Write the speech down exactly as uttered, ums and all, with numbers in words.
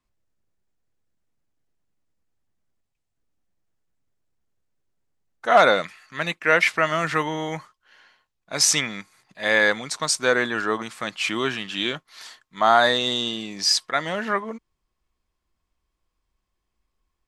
Cara, Minecraft pra mim é um jogo assim, é, muitos consideram ele um jogo infantil hoje em dia, mas pra mim é um jogo